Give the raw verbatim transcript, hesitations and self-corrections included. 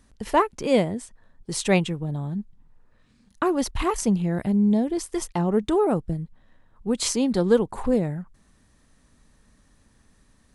The fact is, the stranger went on, I was passing here and noticed this outer door open, which seemed a little queer.